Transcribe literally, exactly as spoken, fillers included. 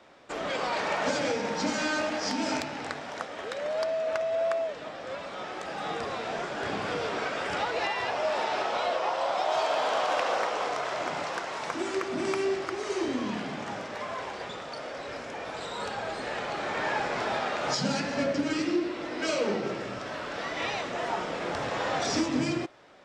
Track for three, no.